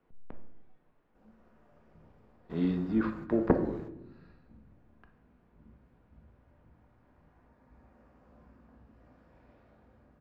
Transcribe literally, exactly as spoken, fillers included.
Иди в попу.